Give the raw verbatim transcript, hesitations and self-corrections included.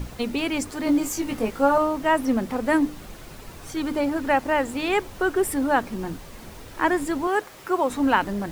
बे रेस्टुरेन्टनि सिबिथायखौ गाज्रि मोनथारदों। सिबिथाय होग्राफ्रा जेबो गोसो होआखैमोन आरो जोबोद गोबाव सम लादोंमोन।